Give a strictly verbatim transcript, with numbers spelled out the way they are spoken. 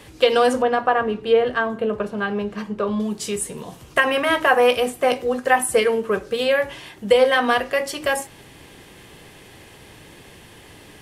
que no es buena para mi piel, aunque en lo personal me encantó muchísimo. También me acabé este Ultra Serum Repair de la marca, chicas.